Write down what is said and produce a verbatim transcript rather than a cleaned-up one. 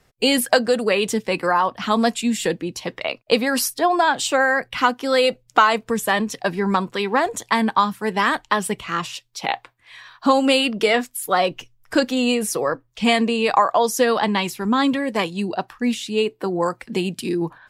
is a good way to figure out how much you should be tipping. If you're still not sure, calculate five percent of your monthly rent and offer that as a cash tip. Homemade gifts like cookies or candy are also a nice reminder that you appreciate the work they do